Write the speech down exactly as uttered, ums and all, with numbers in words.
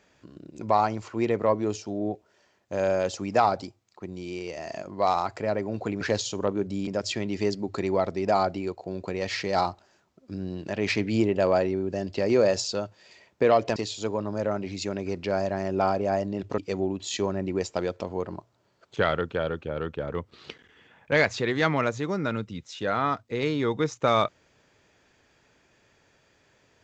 va a influire proprio su, eh, sui dati, quindi eh, va a creare comunque l'imcesso proprio di d'azioni di Facebook riguardo i dati, o comunque riesce a mh, recepire da vari utenti iOS. Però al tempo stesso secondo me era una decisione che già era nell'aria e nel processo di evoluzione di questa piattaforma. Chiaro, chiaro, chiaro, chiaro. Ragazzi, arriviamo alla seconda notizia, e io questa